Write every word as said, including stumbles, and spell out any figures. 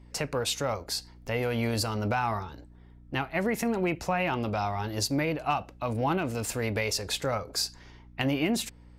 tipper strokes that you'll use on the Bowron. Now everything that we play on the Bowron is made up of one of the three basic strokes, and the instrument